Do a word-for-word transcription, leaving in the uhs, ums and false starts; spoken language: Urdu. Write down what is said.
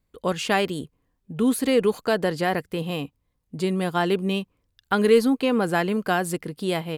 اور شاعری دوسرے رخ کا درجہ رکھتے ہیں جن میں غالب نے انگریزوں کے مظالم کا ذکر کیا ہے ۔